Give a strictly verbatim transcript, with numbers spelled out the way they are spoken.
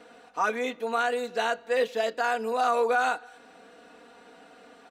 हावी तुम्हारी जात पे शैतान हुआ होगा।